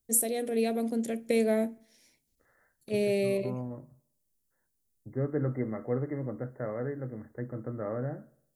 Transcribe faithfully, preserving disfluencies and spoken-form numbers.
necesaria en realidad para encontrar pega. Porque Eh, yo, yo de lo que me acuerdo que me contaste ahora y lo que me estáis contando ahora.